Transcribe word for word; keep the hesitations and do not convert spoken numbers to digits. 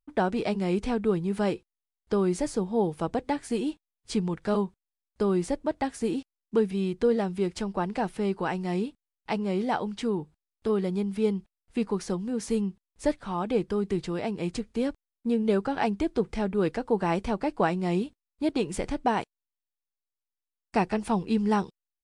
lúc đó bị anh ấy theo đuổi như vậy. Tôi rất xấu hổ và bất đắc dĩ, chỉ một câu, tôi rất bất đắc dĩ, bởi vì tôi làm việc trong quán cà phê của anh ấy, anh ấy là ông chủ, tôi là nhân viên, vì cuộc sống mưu sinh, rất khó để tôi từ chối anh ấy trực tiếp. Nhưng nếu các anh tiếp tục theo đuổi các cô gái theo cách của anh ấy, nhất định sẽ thất bại. Cả căn phòng im lặng.